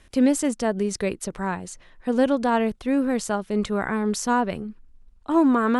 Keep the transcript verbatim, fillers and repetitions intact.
To Missus Dudley's great surprise, her little daughter threw herself into her arms, sobbing, "Oh, Mama,